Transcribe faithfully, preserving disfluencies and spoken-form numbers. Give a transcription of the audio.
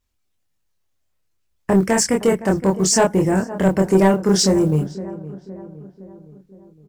En cas que aquest tampoc ho sàpiga, repetirà el procediment.